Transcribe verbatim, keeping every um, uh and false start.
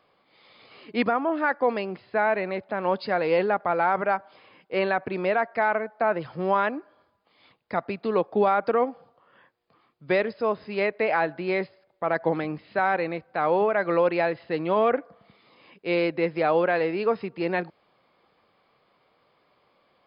Y vamos a comenzar en esta noche a leer la palabra en la primera carta de Juan, capítulo cuatro, versos siete al diez, para comenzar en esta hora. Gloria al Señor. Eh, desde ahora le digo, si tiene algún